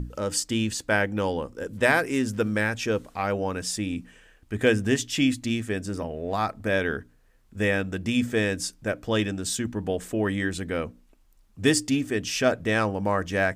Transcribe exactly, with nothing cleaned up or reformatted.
of Steve Spagnuolo. That is the matchup I want to see, because this Chiefs defense is a lot better than the defense that played in the Super Bowl four years ago. This defense shut down Lamar Jackson.